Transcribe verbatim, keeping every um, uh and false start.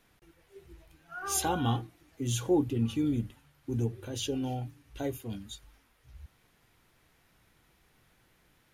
Summer is hot and humid with occasional typhoons.